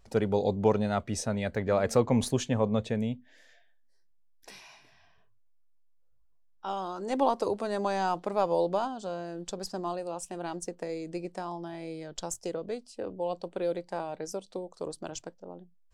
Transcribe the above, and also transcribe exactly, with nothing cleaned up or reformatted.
ktorý bol odborne napísaný a tak ďalej, aj celkom slušne hodnotený? Uh, nebola to úplne moja prvá voľba, že čo by sme mali vlastne v rámci tej digitálnej časti robiť. Bola to priorita rezortu, ktorú sme rešpektovali.